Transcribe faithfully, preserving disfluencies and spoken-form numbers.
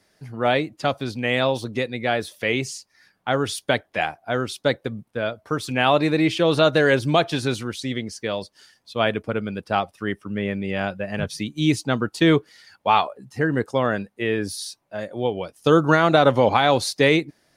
right? Tough as nails and get in a guy's face. I respect that. I respect the, the personality that he shows out there as much as his receiving skills. So I had to put him in the top three for me in the uh, the N F C East. Number two, wow, Terry McLaurin is uh, what what third round out of Ohio State.